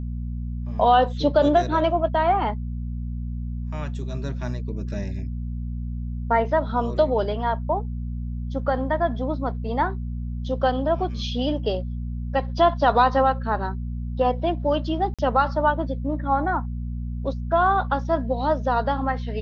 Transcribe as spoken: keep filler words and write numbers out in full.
हाँ, और सूप चुकंदर वगैरह। खाने को बताया है। हाँ, चुकंदर खाने को बताए हैं। भाई साहब हम और। तो बोलेंगे आपको, चुकंदर का जूस मत पीना, चुकंदर को हम्म। छील के कच्चा चबा चबा खाना। कहते हैं कोई चीज ना चबा चबा के जितनी खाओ ना, उसका असर बहुत ज्यादा हमारे शरीर